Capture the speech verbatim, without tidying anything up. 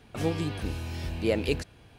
V V P B M X